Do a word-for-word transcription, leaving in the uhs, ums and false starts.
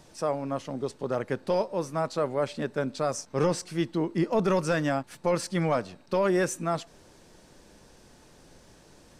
całą naszą gospodarkę. To oznacza właśnie ten czas rozkwitu i odrodzenia w Polskim Ładzie. To jest nasz